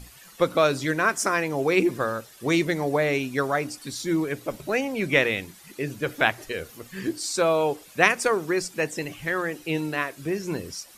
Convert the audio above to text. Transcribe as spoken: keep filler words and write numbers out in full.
because you're not signing a waiver, waiving away your rights to sue if the plane you get in is defective. So that's a risk that's inherent in that business.